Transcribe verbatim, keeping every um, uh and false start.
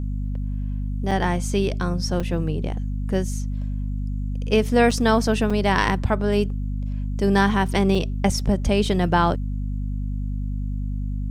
that I see on social media. Because if there's no social media, I probably do not have any expectation about